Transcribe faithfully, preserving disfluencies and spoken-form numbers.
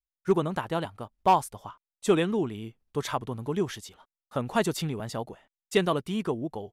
如果能打掉两个 boss 的话，就连陆离都差不多能够六十级了。很快就清理完小鬼，见到了第一个无狗，